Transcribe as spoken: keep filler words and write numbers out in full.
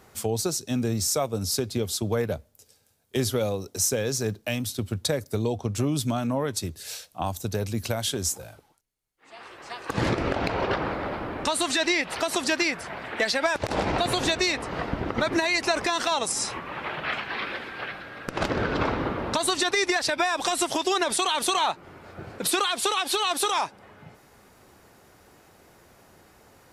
Forces in the southern city of Suwaida. Israel says it aims to protect the local Druze minority after deadly clashes there. قصف جديد قصف جديد يا شباب قصف جديد مبنى هيئة الأركان خالص قصف جديد يا شباب قصف خذونا بسرعة بسرعة بسرعة بسرعة بسرعة بسرعة